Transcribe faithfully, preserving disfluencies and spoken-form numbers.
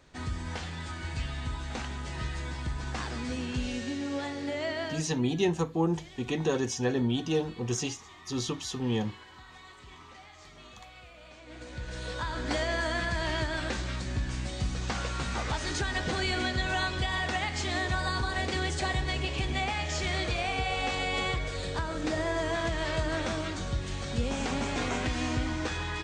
Dieser Medienverbund beginnt traditionelle Medien unter sich zu subsumieren.